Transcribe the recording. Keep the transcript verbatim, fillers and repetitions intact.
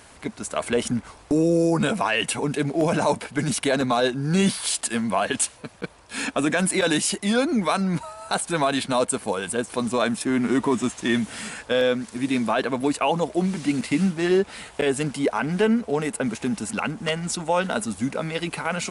gibt es da Flächen ohne Wald. Und im Urlaub bin ich gerne mal nicht im Wald. Also ganz ehrlich, irgendwann hast du mal die Schnauze voll, selbst von so einem schönen Ökosystem äh, wie dem Wald. Aber wo ich auch noch unbedingt hin will, äh, sind die Anden, ohne jetzt ein bestimmtes Land nennen zu wollen, also südamerikanische